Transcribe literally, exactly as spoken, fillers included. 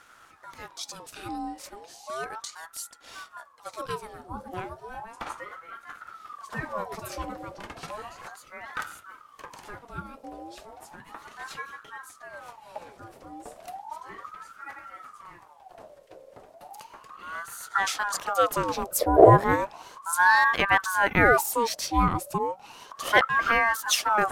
steht dann von hier und jetzt wird die Person mal hochgegangen. Aber kurz hier nochmal die Schulter ausreißen. Da wird er halt nämlich schon zwei Platz auf uns. So, schon gedeckte Zuhörer sehen über diese Aussicht hier aus dem Treppenhaus schon